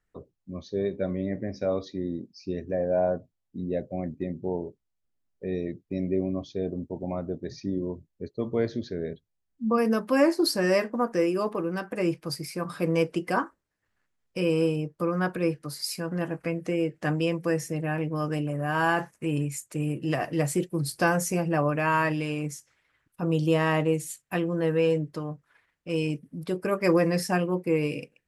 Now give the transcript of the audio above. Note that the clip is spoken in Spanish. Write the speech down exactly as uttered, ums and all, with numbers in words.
No sé, también he pensado si, si es la edad y ya con el tiempo eh, tiende uno a ser un poco más depresivo. Esto puede suceder. Bueno, puede suceder, como te digo, por una predisposición genética, eh, por una predisposición de repente también puede ser algo de la edad, este, la- las circunstancias laborales, familiares, algún evento. Eh, yo creo que, bueno, es algo que